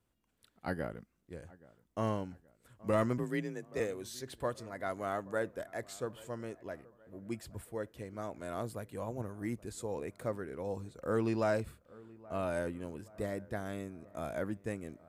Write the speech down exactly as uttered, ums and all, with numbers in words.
I got it. Yeah, I got it. Um, but I remember reading it there. It was six parts, and like I when I read the excerpts from it, like weeks before it came out, man, I was like, yo, I want to read this all. They covered it all, his early life, uh, you know, his dad dying, uh, everything, and